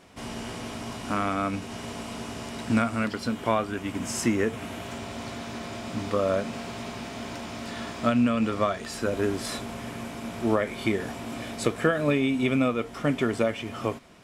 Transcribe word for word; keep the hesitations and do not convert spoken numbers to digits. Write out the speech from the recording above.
Um, not one hundred percent positive you can see it, but unknown device, that is right here. So currently, even though the printer is actually hooked